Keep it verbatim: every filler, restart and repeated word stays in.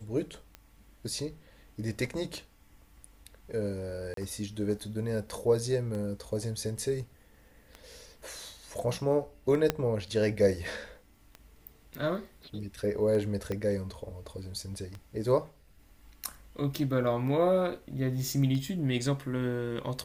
brut aussi, et des techniques. Euh, et si je devais te donner un troisième, euh, troisième sensei, franchement, honnêtement, je dirais Guy. Ah ouais? Je mettrais, ouais, je mettrais Guy en, tro- en troisième sensei. Et toi? Ok, bah alors moi, il y a des similitudes, mais exemple, euh, entre